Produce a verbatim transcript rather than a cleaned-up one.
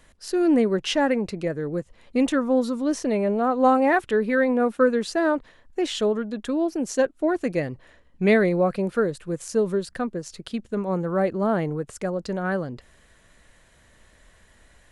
Soon they were chatting together, with intervals of listening, and not long after, hearing no further sound, they shouldered the tools and set forth again, Mary walking first with Silver's compass to keep them on the right line with Skeleton Island.